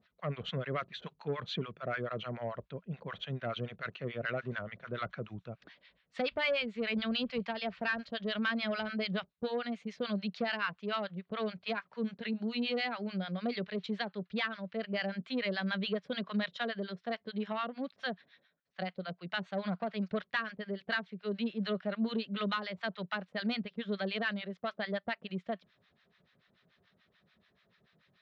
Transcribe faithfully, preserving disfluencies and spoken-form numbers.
Quando sono arrivati i soccorsi, l'operaio era già morto, in corso indagini per chiarire la dinamica dell'accaduta. Sei paesi, Regno Unito, Italia, Francia, Germania, Olanda e Giappone, si sono dichiarati oggi pronti a contribuire a un non meglio precisato piano per garantire la navigazione commerciale dello stretto di Hormuz, stretto da cui passa una quota importante del traffico di idrocarburi globale. È stato parzialmente chiuso dall'Iran in risposta agli attacchi di Stati